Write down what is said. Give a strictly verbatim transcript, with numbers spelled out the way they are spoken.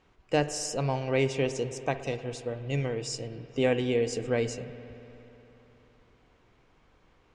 Deaths among racers and spectators were numerous in the early years of racing.